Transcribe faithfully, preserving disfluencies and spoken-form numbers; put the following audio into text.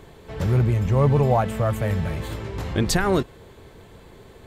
They're going to be enjoyable to watch for our fan base. And talent